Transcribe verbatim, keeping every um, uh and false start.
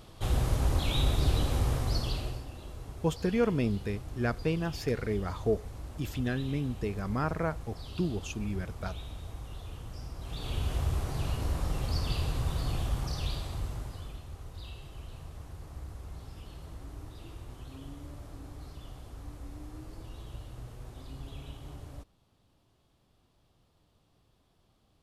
Posteriormente, la pena se rebajó y finalmente Gamarra obtuvo su libertad.